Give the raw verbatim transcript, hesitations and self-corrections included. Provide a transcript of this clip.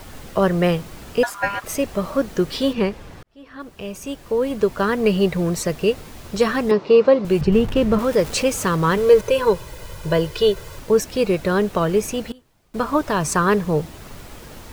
और मैं इस बात से बहुत दुखी हैं कि हम ऐसी कोई दुकान नहीं ढूंढ सके जहां न केवल बिजली के बहुत अच्छे सामान मिलते हों बल्कि उसकी रिटर्न पॉलिसी भी बहुत आसान हो।